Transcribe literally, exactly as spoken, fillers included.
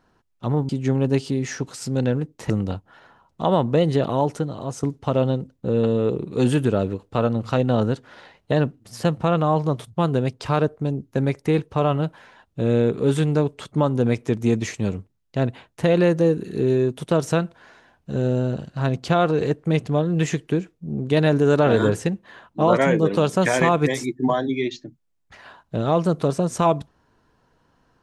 Ama ki cümledeki şu kısım önemli tında. Ama bence altın asıl paranın e, özüdür abi. Paranın kaynağıdır. Yani sen paranı altından tutman demek kar etmen demek değil. Paranı e, özünde tutman demektir diye düşünüyorum. Yani T L'de e, tutarsan e, hani kar etme ihtimalin düşüktür. Genelde zarar Aha, edersin. zarar Altında ederim. tutarsan Kâr etme sabit. ihtimalini geçtim. E, altında tutarsan sabit